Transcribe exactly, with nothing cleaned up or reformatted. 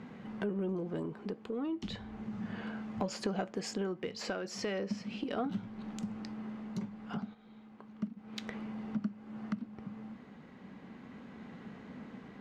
removing the point, I'll still have this little bit. So it says here, oh.